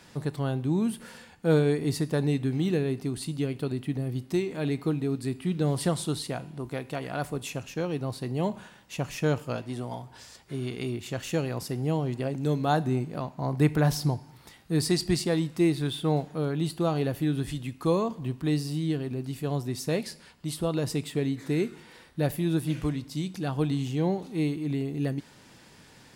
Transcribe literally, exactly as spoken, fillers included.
en quatre-vingt-douze. Euh, et cette année deux mille, elle a été aussi directeur d'études invitée à l'École des hautes études en sciences sociales. Donc, une carrière à la fois de chercheur et d'enseignant. Chercheur, euh, disons, et, et chercheur et enseignant, je dirais, nomade et en, en déplacement. Ces spécialités, ce sont euh, l'histoire et la philosophie du corps, du plaisir et de la différence des sexes, l'histoire de la sexualité, la philosophie politique, la religion et, et, les, et la